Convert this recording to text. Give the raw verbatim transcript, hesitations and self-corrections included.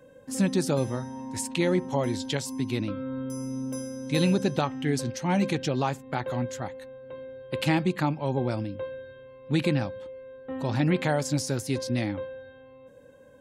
The accident is over. The scary part is just beginning. Dealing with the doctors and trying to get your life back on track. It can become overwhelming. We can help. Call Henry Karas and Associates now.